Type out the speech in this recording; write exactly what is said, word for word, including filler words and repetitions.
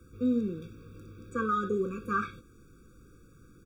อืมจะรอดูนะจ๊ะ